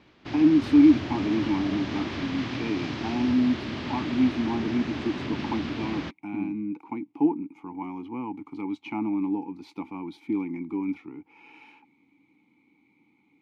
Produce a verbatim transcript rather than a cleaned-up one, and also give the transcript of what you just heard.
Um, so he was part of the reason why I moved back to the U K, and part of the reason why the reading books got quite dark and quite potent for a while as well, because I was channeling a lot of the stuff I was feeling and going through.